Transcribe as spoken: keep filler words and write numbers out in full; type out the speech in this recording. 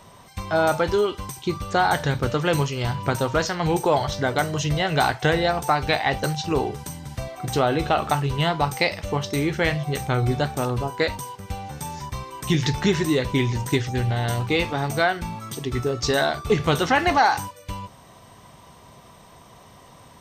uh, apa itu kita ada butterfly musuhnya, butterfly sama Wukong, sedangkan musuhnya nggak ada yang pakai item slow, kecuali kalau kalinya pakai Force Revenge ya, baru kita baru pakai Gilded Gift itu ya, Gilded Gift itu. Nah oke okay, paham kan, jadi gitu aja. Ih butterfly nih pak.